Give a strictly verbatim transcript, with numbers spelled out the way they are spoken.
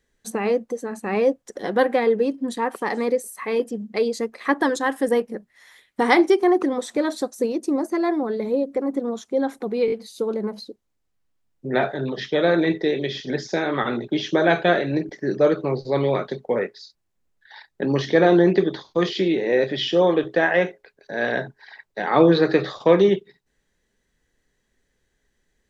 ساعات تسع ساعات برجع البيت مش عارفة أمارس حياتي بأي شكل، حتى مش عارفة أذاكر. فهل دي كانت المشكلة في شخصيتي مثلا، ولا هي كانت المشكلة في طبيعة الشغل نفسه؟ لا، المشكلة ان انت مش لسه ما عندكيش ملكة ان انت تقدري تنظمي وقتك كويس. المشكلة ان انت بتخشي آه، في الشغل بتاعك، آه، عاوزة تدخلي